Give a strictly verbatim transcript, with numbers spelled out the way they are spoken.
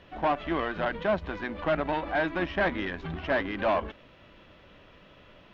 Coiffures are just as incredible as the shaggiest shaggy dogs.